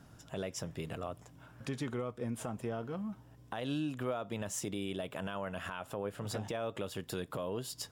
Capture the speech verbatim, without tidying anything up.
I like Saint Pete a lot. Did you grow up in Santiago? I grew up in a city like an hour and a half away from Santiago, okay. closer to the coast.